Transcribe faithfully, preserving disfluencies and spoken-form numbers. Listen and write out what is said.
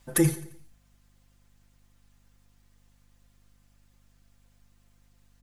ti.